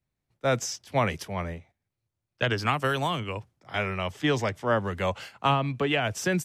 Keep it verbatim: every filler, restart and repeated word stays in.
That's twenty twenty. That is not very long ago. I don't know. Feels like forever ago. Um, but yeah, since